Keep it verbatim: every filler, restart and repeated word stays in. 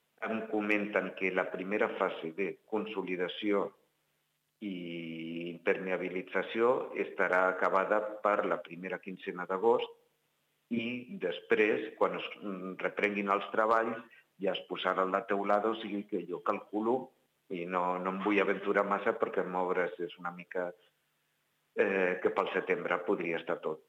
em comenten que la primera fase de consolidació i impermeabilització estarà acabada per la primera quincena d'agost i després, quan es reprenguin els treballs, ja es posarà la teulada, o sigui que jo calculo, i no, no em vull aventurar massa perquè moure's és una mica eh, que pel setembre podria estar tot.